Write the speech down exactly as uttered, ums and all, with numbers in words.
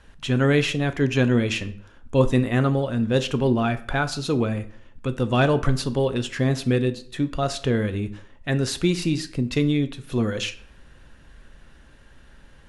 Generation after generation, both in animal and vegetable life, passes away, but the vital principle is transmitted to posterity, and the species continue to flourish.